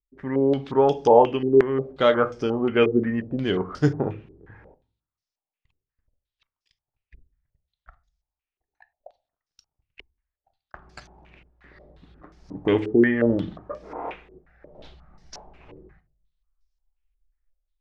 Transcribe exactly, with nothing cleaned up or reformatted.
pro, pro autódromo ficar gastando gasolina e pneu. Então foi um.